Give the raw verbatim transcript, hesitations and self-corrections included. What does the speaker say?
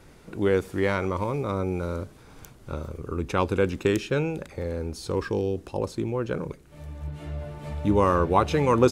with Rian Mahon on uh, uh, early childhood education and social policy more generally. You are watching or listening